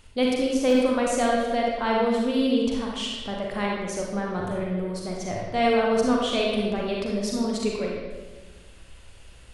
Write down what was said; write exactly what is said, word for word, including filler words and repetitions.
Let me say for myself that I was really touched by the kindness of my mother-in-law's letter, though I was not shaken by it in the smallest degree.